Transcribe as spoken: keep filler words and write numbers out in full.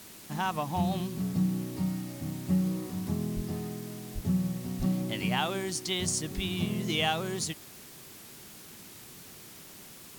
have a home. And the hours disappear, the hours are